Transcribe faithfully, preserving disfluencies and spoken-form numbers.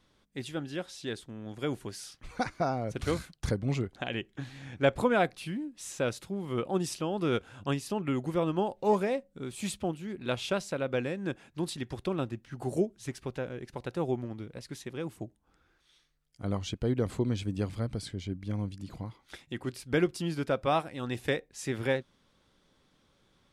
Et tu vas me dire si elles sont vraies ou fausses. Ça te chauffe ? Très bon jeu. Allez. La première actu, ça se trouve en Islande. En Islande, le gouvernement aurait euh, suspendu la chasse à la baleine, dont il est pourtant l'un des plus gros exporta- exportateurs au monde. Est-ce que c'est vrai ou faux ? Alors, j'ai pas eu d'infos, mais je vais dire vrai parce que j'ai bien envie d'y croire. Écoute, bel optimisme de ta part. Et en effet, c'est vrai.